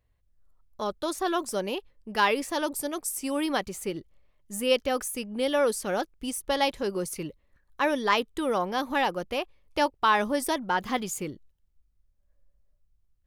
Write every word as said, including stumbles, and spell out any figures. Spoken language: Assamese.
অ'টো চালকজনে গাড়ী চালকজনক চিঞৰি মাতিছিল যিয়ে তেওঁক ছিগনেলৰ ওচৰত পিছ পেলাই থৈ গৈছিল আৰু লাইটটো ৰঙা হোৱাৰ আগতে তেওঁক পাৰ হৈ যোৱাত বাধা দিছিল।